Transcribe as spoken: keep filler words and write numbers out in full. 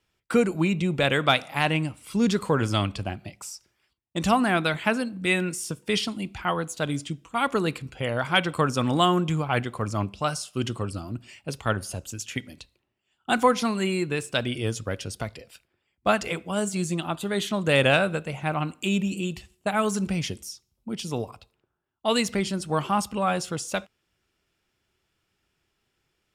Could we do better by adding fludrocortisone to that mix? Until now, there hasn't been sufficiently powered studies to properly compare hydrocortisone alone to hydrocortisone plus fludrocortisone as part of sepsis treatment. Unfortunately, this study is retrospective, but it was using observational data that they had on eighty-eight thousand patients, which is a lot. All these patients were hospitalized for septic